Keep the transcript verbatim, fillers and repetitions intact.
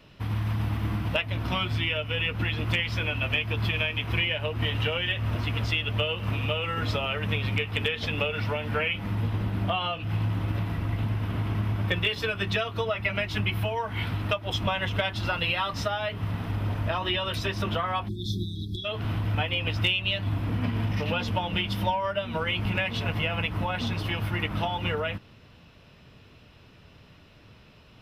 That concludes the uh, video presentation on the Mako two ninety-three. I hope you enjoyed it. As you can see, the boat and motors, uh, everything's in good condition. Motors run great. Um, condition of the Joco, like I mentioned before, a couple minor scratches on the outside. All the other systems are operational. My name is Damien from West Palm Beach, Florida, Marine Connection. If you have any questions, feel free to call me or write